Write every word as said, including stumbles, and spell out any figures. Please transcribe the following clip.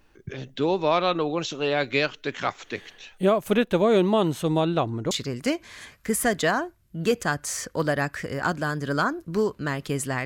Da var det noen som reagerte kraftigt. Ja, for dette var jo en mann som var lam. Kısaca Getat olarak adlandırılan bu merkezler